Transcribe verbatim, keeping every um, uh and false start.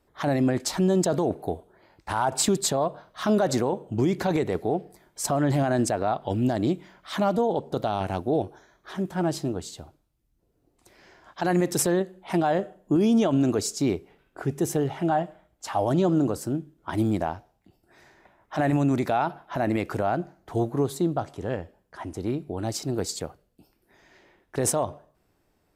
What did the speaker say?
하나님을 찾는 자도 없고 다 치우쳐 한 가지로 무익하게 되고 선을 행하는 자가 없나니 하나도 없도다라고 한탄하시는 것이죠. 하나님의 뜻을 행할 의인이 없는 것이지 그 뜻을 행할 자원이 없는 것은 아닙니다. 하나님은 우리가 하나님의 그러한 도구로 쓰임받기를 간절히 원하시는 것이죠. 그래서